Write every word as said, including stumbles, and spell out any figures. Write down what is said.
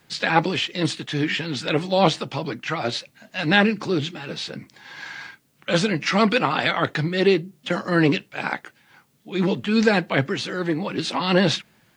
established institutions that have lost the public trust, and that includes medicine. President Trump and I are committed to earning it back. We will do that by preserving what is honest,